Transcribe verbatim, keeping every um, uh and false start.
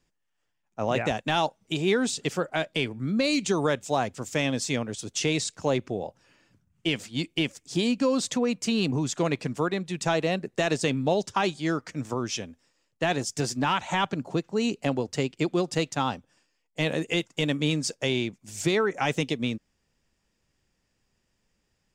I like yeah. that. Now, here's if for a, a major red flag for fantasy owners with Chase Claypool. If you if he goes to a team who's going to convert him to tight end, that is a multi-year conversion. That is does not happen quickly and will take it will take time. And it and it means a very I think it means